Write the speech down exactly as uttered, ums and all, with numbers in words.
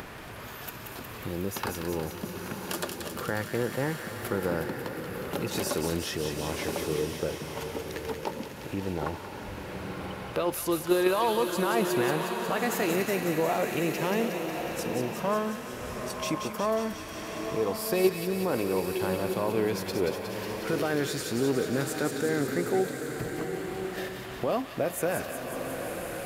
And this has a little crack in it there for the, it's just a windshield washer fluid, but even though. Belts look good, it all looks nice, man. Like I say, anything can go out anytime. It's an old car, it's a cheaper car. It'll save you money over time, that's all there is to it. Hood liner's just a little bit messed up there and crinkled. Well, that's that.